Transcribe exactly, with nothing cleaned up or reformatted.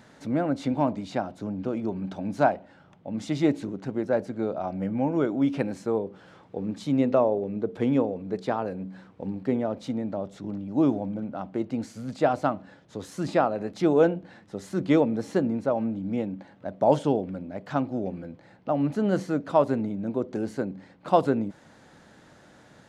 怎么样的情况底下，主你都与我们同在。我们谢谢主，特别在这个啊 Memorial Weekend 的时候，我们纪念到我们的朋友、我们的家人，我们更要纪念到主你为我们啊被钉十字架上所赐下来的救恩，所赐给我们的圣灵在我们里面来保守我们，来看顾我们，让我们真的是靠着你能够得胜，靠着你。